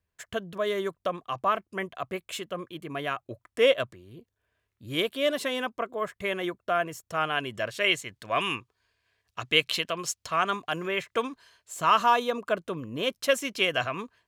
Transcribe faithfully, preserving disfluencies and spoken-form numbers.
कक्षद्वययुक्तम् apartment अपेक्षितम् इति मया उक्ते अपि एकेन शयनप्रकोष्ठेन युक्तानि स्थानानि दर्शयसि त्वम्, अपेक्षितं स्थानम् अन्वेष्टुं साहाय्यं कर्तुं नेच्छसि चेदहं